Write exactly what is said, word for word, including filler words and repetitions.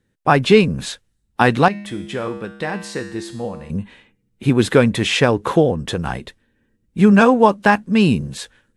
By jings, I'd like to, Joe, but Dad said this morning he was going to shell corn tonight. You know what that means.